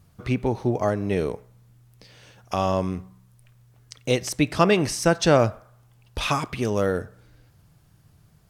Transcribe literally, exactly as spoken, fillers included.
people who are new. Um, it's becoming such a popular